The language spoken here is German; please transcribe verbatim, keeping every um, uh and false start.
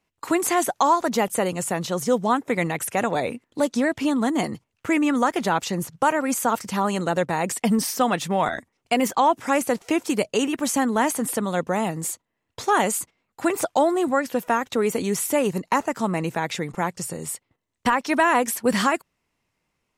Quince has all the jet-setting essentials you'll want for your next getaway, like European linen, premium luggage options, buttery soft Italian leather bags, and so much more. And is all priced at fifty to eighty percent less than similar brands. Plus, Quince only works with factories that use safe and ethical manufacturing practices. Pack your bags with high